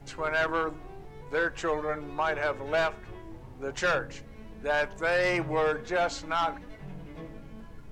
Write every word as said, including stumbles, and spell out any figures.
whenever their children might have left the church, that they were just not